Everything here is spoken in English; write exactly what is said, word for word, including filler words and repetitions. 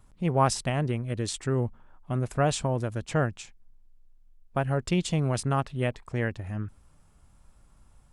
He was standing, it is true, on the threshold of the Church, but her teaching was not yet clear to him.